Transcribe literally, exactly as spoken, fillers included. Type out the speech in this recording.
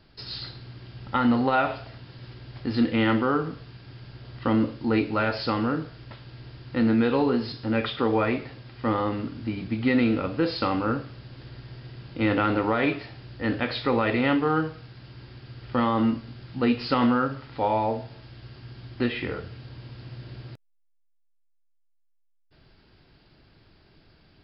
On the left is an amber from late last summer. In the middle is an extra white from the beginning of this summer. And on the right, an extra light amber from late summer, fall this year.